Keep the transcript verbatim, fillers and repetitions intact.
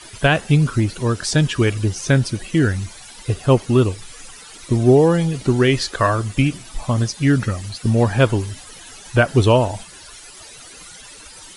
If that increased or accentuated his sense of hearing, it helped little. The roaring of the race car beat upon his eardrums the more heavily. That was all.